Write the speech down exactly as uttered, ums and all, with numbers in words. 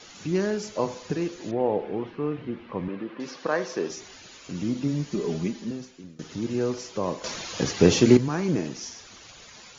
Fears of trade war also hit commodities prices, leading to a weakness in material stocks, especially miners.